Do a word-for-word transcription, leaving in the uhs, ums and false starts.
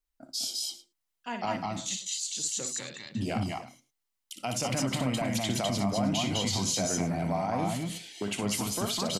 I know. On, on, she's just so good. Yeah. yeah. On September twenty-ninth, two thousand one, she hosted Saturday Night Live, which was the first ever